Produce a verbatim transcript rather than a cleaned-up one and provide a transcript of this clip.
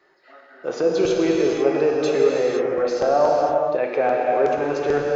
The sensor suite is limited to a Racel, DECAT, Bridgemaster,